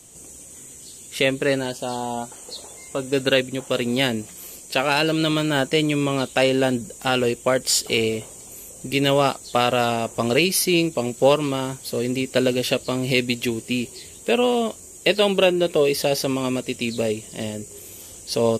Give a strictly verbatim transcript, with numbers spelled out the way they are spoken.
Syempre nasa pagdadrive nyo pa rin yan. Tsaka alam naman natin yung mga Thailand alloy parts eh ginawa para pang racing, pang forma. So hindi talaga siya pang heavy duty. Pero itong brand na to isa sa mga matitibay. Ayan. So